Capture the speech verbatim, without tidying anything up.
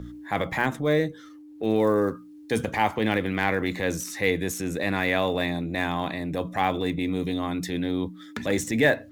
have a pathway, or does the pathway not even matter because, hey, this is N I L land now, and they'll probably be moving on to a new place to get